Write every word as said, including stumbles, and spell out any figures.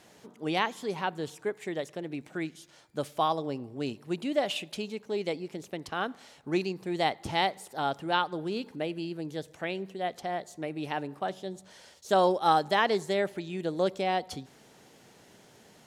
We actually have the scripture that's going to be preached the following week. We do that strategically that you can spend time reading through that text uh, throughout the week, maybe even just praying through that text, maybe having questions. So uh, that is there for you to look at, to